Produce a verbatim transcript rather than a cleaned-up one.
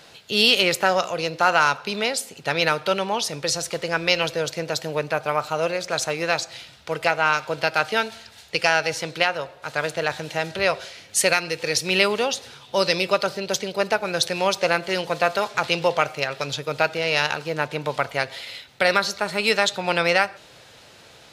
y está orientada a pymes y también a autónomos, empresas que tengan menos de doscientos cincuenta trabajadores. Las ayudas por cada contratación de cada desempleado a través de la agencia de empleo serán de tres mil euros o de mil cuatrocientos cincuenta cuando estemos delante de un contrato a tiempo parcial, cuando se contrate a alguien a tiempo parcial. Pero además estas ayudas, como novedad,